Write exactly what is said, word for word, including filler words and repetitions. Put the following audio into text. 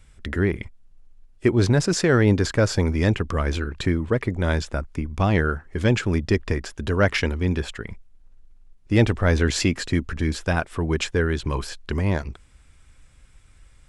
degree. It was necessary in discussing the enterpriser to recognize that the buyer eventually dictates the direction of industry. The enterpriser seeks to produce that for which there is most demand.